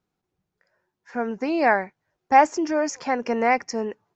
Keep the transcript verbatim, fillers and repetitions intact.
From there, passengers can connect to an